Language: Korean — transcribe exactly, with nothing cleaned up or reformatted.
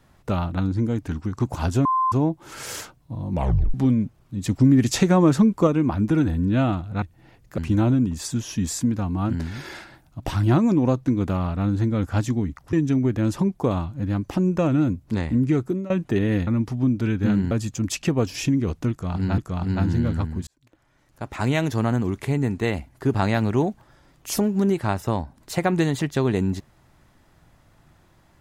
있다라는 생각이 들고요. 그 과정에서 어, 많은 이제 국민들이 체감할 성과를 만들어냈냐라는 음. 비난은 있을 수 있습니다만 음. 방향은 옳았던 거다라는 생각을 가지고 있고 현 정부에 대한 성과에 대한 판단은 네. 임기가 끝날 때 하는 부분들에 대한까지 음. 좀 지켜봐 주시는 게 어떨까라는 음. 생각을 갖고 있습니다. 그러니까 방향 전환은 옳게 했는데 그 방향으로 충분히 가서 체감되는 실적을 낸지